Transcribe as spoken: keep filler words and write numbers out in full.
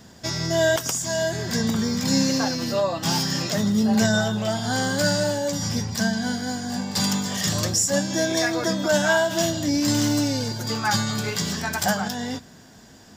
Sandali ay minamahal kita. Nang sandaling nagbabalik ay